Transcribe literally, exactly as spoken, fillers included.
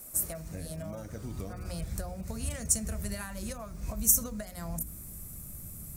Ostia un pochino. Eh, manca tutto? Ammetto, un pochino il centro federale. Io ho vissuto bene a Ostia.